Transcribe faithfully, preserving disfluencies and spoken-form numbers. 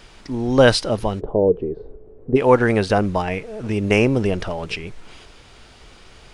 list of ontologies. The ordering is done by the name of the ontology,